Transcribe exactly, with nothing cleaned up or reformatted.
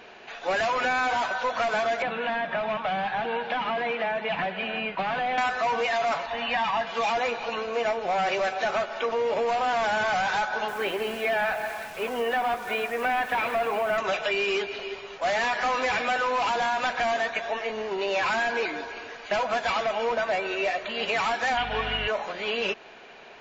ولولا رهطك لرجمناك وما أنت علينا بعزيز. قال يا قوم أرهطي أعز عليكم من الله واتخذتموه وراءكم ظهريا إن ربي بما تعملون محيط. ويا قوم اعملوا على مكانتكم إني عامل سوف تعلمون من يأتيه عذاب يخزيه